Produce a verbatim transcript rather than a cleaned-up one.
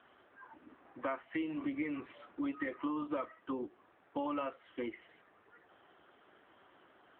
The scene begins with a close-up to Paula's face.